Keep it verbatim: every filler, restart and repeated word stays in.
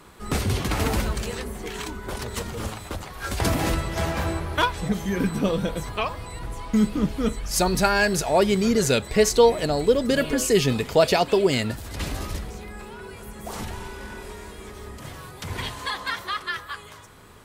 Sometimes all you need is a pistol and a little bit of precision to clutch out the win.